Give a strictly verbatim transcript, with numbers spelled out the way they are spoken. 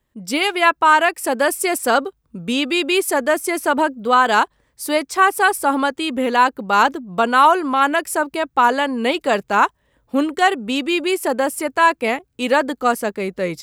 जे व्यापारक सदस्यसभ बी.बी.बी. सदस्यसभक द्वारा स्वेच्छासँ सहमति भेलाक बाद बनाओल मानकसभकेँ पालन नहि करताह हुनकर बी.बी.बी. सदस्यताकेँ ई रद्द कऽ सकैत अछि।